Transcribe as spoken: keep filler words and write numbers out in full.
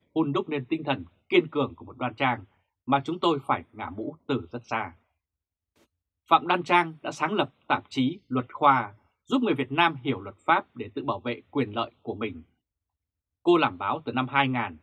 hun đúc nên tinh thần kiên cường của một Đoan Trang mà chúng tôi phải ngả mũ từ rất xa. Phạm Đoan Trang đã sáng lập tạp chí Luật Khoa, giúp người Việt Nam hiểu luật pháp để tự bảo vệ quyền lợi của mình. Cô làm báo từ năm hai nghìn